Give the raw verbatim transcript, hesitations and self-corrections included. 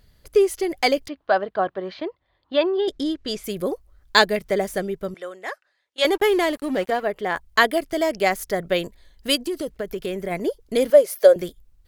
North eastern electric power corporation ఎన్ఈఈపీసీఓ, Agartala సమీపంలో ఉన్న ఎనభై నాలుగు మెగావాట్ల అగర్తల గ్యాస్ టర్బైన్ విద్యుదుత్పత్తి కేంద్రాన్ని నిర్వహిస్తోంది.